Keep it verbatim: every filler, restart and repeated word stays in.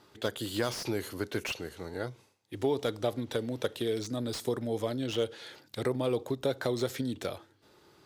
takich jasnych wytycznych, no nie? I było tak dawno temu takie znane sformułowanie, że Roma locuta, causa finita.